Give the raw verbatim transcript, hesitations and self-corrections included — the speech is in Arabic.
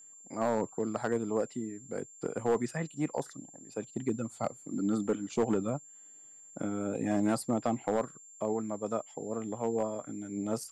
اه كل حاجة دلوقتي بقت، هو بيسهل كتير اصلا، يعني بيسهل كتير جدا ف- ف- بالنسبة للشغل ده. آه يعني انا سمعت عن حوار اول ما بدأ، حوار اللي هو ان الناس